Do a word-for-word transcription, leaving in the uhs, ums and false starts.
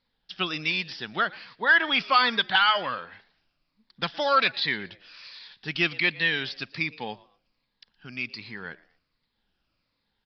Desperately needs him. Where, where do we find the power, the fortitude to give good news to people who need to hear it?